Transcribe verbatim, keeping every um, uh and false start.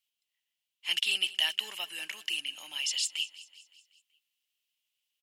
Hän kiinnittää turvavyön rutiininomaisesti.